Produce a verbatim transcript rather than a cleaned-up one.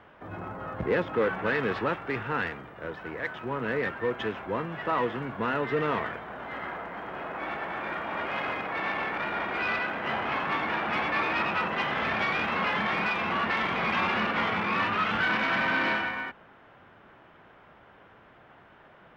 The escort plane is left behind as the X one A approaches one thousand miles an hour.